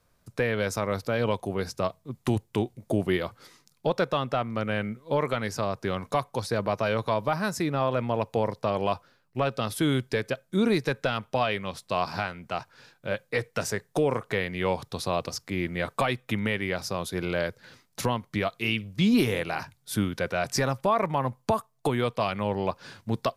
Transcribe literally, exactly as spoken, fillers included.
T V-sarjoista ja elokuvista tuttu kuvio. Otetaan tämmöinen organisaation kakkosjäbätä, joka on vähän siinä alemmalla portaalla, laitetaan syytteet ja yritetään painostaa häntä, että se korkein johto saataisiin kiinni ja kaikki mediassa on silleen, että Trumpia ei vielä syytetä, että siellä varmaan on pakko jotain olla, mutta